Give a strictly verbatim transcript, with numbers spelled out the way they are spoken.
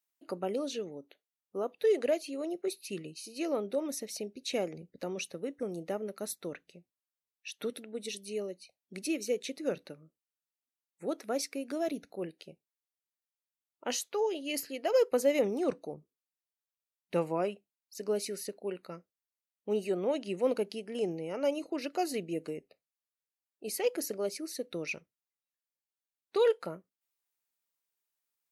болел живот. В лапту играть его не пустили, сидел он дома совсем печальный, потому что выпил недавно касторки. Что тут будешь делать? Где взять четвертого? Вот Васька и говорит Кольке. А что, если давай позовем Нюрку? Давай, согласился Колька. У нее ноги вон какие длинные, она не хуже козы бегает. И Сайка согласился тоже. Только